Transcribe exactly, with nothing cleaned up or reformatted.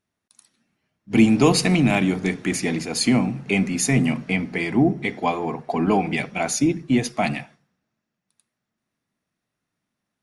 Brindó seminarios de especialización en diseño en Perú, Ecuador, Colombia, Brasil y España.